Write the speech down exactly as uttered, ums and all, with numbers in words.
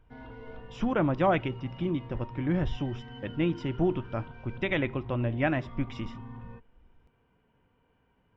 Suuremad jaeketid kinnitavad küll ühest suust, et neid see ei puuduta, kuid tegelikult on neil jänes püksis.